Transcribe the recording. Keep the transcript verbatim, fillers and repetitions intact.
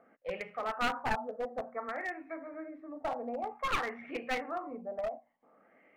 eles colocam as fotos da pessoa, porque a maioria das pessoas a gente não sabe nem a cara de quem tá envolvida, né?